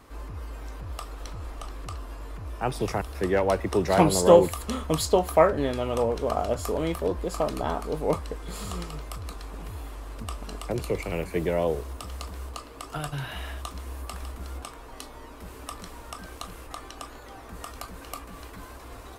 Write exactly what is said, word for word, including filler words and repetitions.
I'm still trying to figure out why people drive I'm on the still, road. I'm still farting in the middle of class. Let me focus on that before. I'm still trying to figure out. Uh,